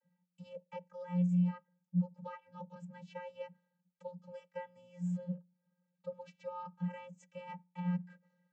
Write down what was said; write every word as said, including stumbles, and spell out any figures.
І еклезія буквально означає «покликаний з», тому що грецьке «ек»